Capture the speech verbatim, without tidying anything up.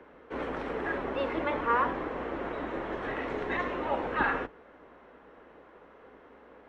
ดีขึ้นไหมคะ